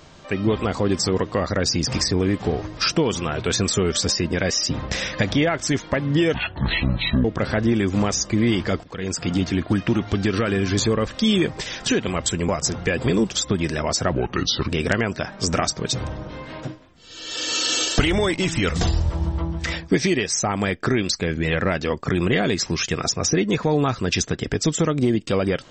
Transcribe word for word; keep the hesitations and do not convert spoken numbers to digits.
Год находится в руках российских силовиков. Что знают о Сенцове в соседней России? Какие акции в поддержку проходили в Москве и как украинские деятели культуры поддержали режиссера в Киеве? Все это мы обсудим двадцать пять минут. В студии для вас работает Сергей Громенко. Здравствуйте. Прямой эфир. В эфире самое крымское в мире радио «Крым Реалии». Слушайте нас на средних волнах на частоте пятьсот сорок девять килогерц